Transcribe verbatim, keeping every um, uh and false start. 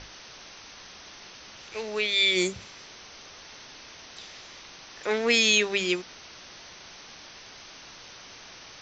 Oui. Oui, oui.